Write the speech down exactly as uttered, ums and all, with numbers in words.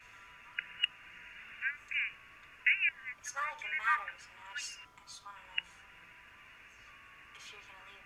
It's not like it matters, you know, I just, I just want to know if, if you're going to leave me.